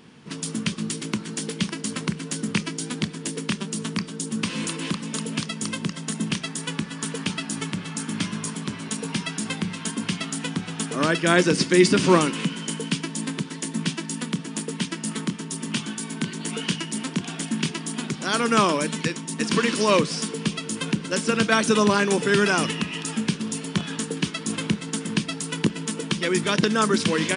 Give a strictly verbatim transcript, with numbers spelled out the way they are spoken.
All right, guys, let's face the front. I don't know. It, it, it's pretty close. Let's send it back to the line. We'll figure it out. Okay, we've got the numbers for you.